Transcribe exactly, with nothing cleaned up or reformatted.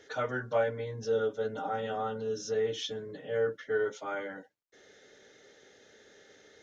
covered by means of an ionization air purifier.